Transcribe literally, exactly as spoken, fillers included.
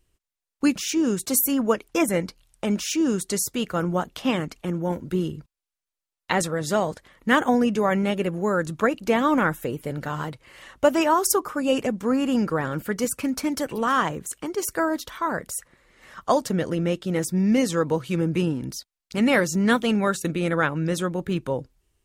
We choose to see what isn't and choose to speak on what can't and won't be. As a result, not only do our negative words break down our faith in God, but they also create a breeding ground for discontented lives and discouraged hearts, ultimately making us miserable human beings. And there is nothing worse than being around miserable people.